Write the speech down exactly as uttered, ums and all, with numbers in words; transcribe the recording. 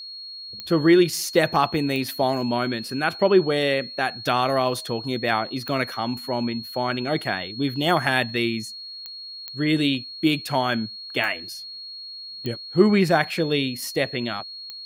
to really step up in these final moments. And that's probably where that data I was talking about is going to come from in finding, okay, we've now had these really big time games. Yep. Who is actually stepping up?